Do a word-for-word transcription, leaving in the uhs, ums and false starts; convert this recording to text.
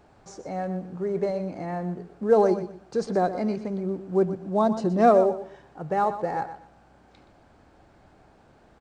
and grieving and really just about anything you would want to know about that.